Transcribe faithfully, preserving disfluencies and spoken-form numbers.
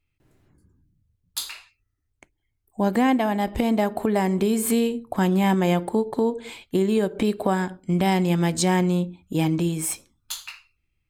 Waganda wanapenda kula ndizi kwa nyama ya kuku iliyopikwa ndani ya majani ya ndizi.